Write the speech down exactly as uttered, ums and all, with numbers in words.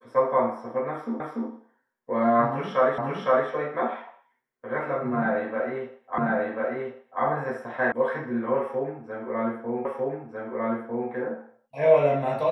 فصلته عن الصفار نفسه نفسه وهترش عليه هترش عليه شويه ملح لغايه لما يبقى ايه ع- يبقى ايه عامل زي السحاب، واخد اللي هو الفوم زي ما بيقول عليه فوم فوم زي ما بيقول عليه فوم كده. ايوه، لما هتقعد